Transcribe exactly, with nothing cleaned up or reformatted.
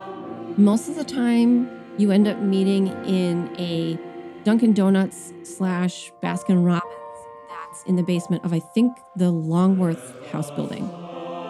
Most of the time, you end up meeting in a Dunkin' Donuts slash Baskin Robbins that's in the basement of, I think, the Longworth House building.